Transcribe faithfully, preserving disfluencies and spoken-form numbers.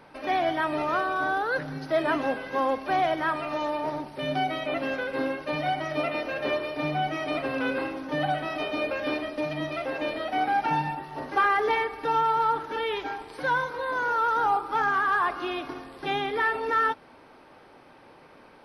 C'est l'amour, c'est l'amour, c'est l'amour. Βάλε το χρυσό γοβάκι και έλα να